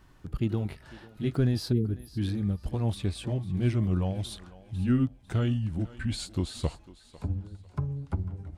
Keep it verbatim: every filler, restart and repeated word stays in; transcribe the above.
Je prie donc les connaisseurs d'excuser ma prononciation, mais je me lance. Yeux Kaivopustosa.